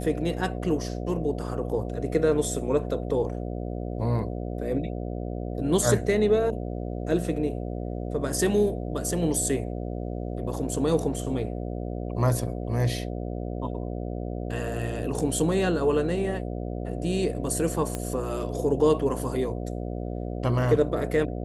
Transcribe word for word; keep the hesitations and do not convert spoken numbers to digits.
في جنيه اكل وشرب وتحركات، ادي كده نص المرتب طار، امم فاهمني؟ النص ايوه التاني بقى ألف جنيه، فبقسمه بقسمه نصين، يبقى خمسمية وخمسمية. مثلا ماشي. آه ال خمسمية الاولانيه دي بصرفها في خروجات ورفاهيات، تمام. كده بقى كام؟